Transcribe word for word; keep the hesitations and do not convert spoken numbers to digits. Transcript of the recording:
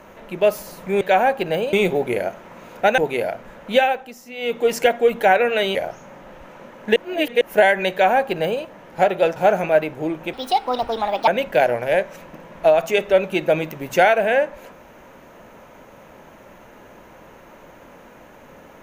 कि बस यूँ कहा कि नहीं हो गया हो गया या किसी को इसका कोई कारण नहीं है, लेकिन फ्रायड ने कहा कि नहीं, हर गलत हर हमारी भूल के पीछे कोई ना कोई मनोवैज्ञानिक कारण है, अचेतन की दमित विचार है।